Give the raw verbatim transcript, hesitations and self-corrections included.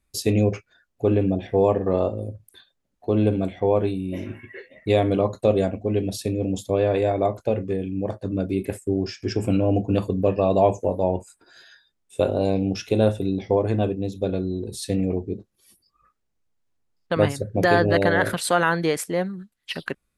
سينيور. كل ما الحوار آه، كل ما الحوار ي- يعمل اكتر، يعني كل ما السينيور مستواه يعلى اكتر بالمرتب ما بيكفيهوش، بيشوف ان هو ممكن ياخد بره اضعاف واضعاف. فالمشكلة في الحوار هنا بالنسبة للسينيور وكده. بس تمام. احنا ده كده. ده كان آخر سؤال عندي يا إسلام. شكرا.